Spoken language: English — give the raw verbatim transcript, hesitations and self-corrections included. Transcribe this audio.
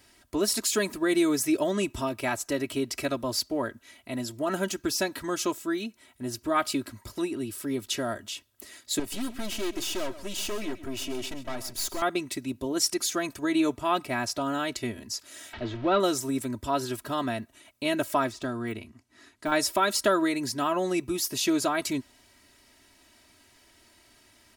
Ballistic Strength Radio is the only podcast dedicated to kettlebell sport and is one hundred percent commercial free and is brought to you completely free of charge. So if you appreciate the show, please show your appreciation by subscribing to the Ballistic Strength Radio podcast on iTunes, as well as leaving a positive comment and a five-star rating. Guys, five-star ratings not only boost the show's iTunes